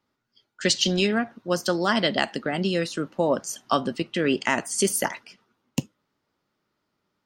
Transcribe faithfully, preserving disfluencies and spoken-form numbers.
Christian Europe was delighted at the grandiose reports of the victory at Sisak.